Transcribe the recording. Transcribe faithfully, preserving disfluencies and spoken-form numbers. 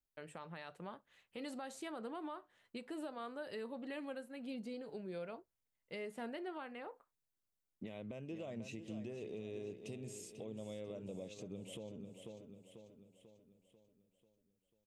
şu an hayatıma. Henüz başlayamadım ama yakın zamanda e, hobilerim arasına gireceğini umuyorum. E, sende ne var ne yok? Yani bende de aynı şekilde e, tenis oynamaya ben de başladım. Son